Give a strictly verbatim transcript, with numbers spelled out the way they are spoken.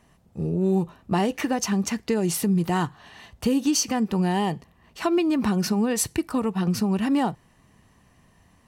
오, 마이크가 장착되어 있습니다. 대기 시간 동안 현미님 방송을 스피커로 방송을 하면